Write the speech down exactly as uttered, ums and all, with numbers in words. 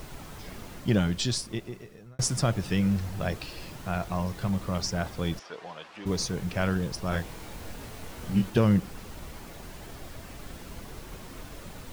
you know, just it, it, that's the type of thing. Like uh, I'll come across athletes that want to do a certain category. It's like you don't